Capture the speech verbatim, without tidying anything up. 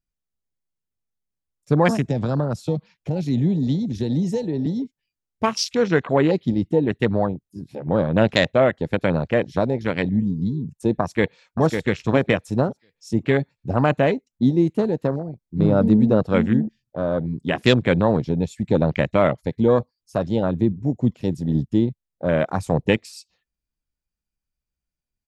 Tu sais, moi, Ouais. c'était vraiment ça. Quand j'ai lu le livre, je lisais le livre parce que je croyais qu'il était le témoin. Moi, un enquêteur qui a fait une enquête, jamais que j'aurais lu le livre, tu sais, parce que moi, ce que je trouvais pertinent, c'est que dans ma tête, il était le témoin. Mais en début d'entrevue, euh, il affirme que non, je ne suis que l'enquêteur. Fait que là, ça vient enlever beaucoup de crédibilité euh, à son texte.